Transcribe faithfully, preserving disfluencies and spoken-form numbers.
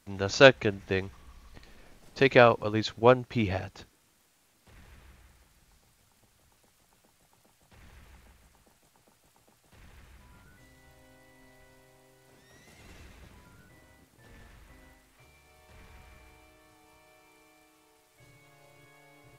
And the second thing, take out at least one P-hat.